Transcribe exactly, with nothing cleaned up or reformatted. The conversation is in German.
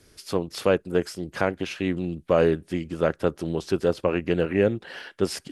zum zweiten sechsten krankgeschrieben, weil sie gesagt hat, du musst jetzt erstmal regenerieren. Das